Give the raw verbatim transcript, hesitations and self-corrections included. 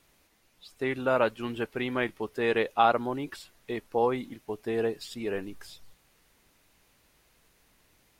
Stella raggiunge prima il potere Harmonix e poi il potere Sirenix.